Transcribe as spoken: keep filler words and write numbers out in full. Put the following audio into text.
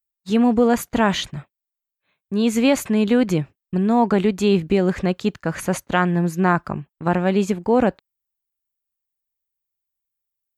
Ему было страшно. Неизвестные люди, много людей в белых накидках со странным знаком, ворвались в город.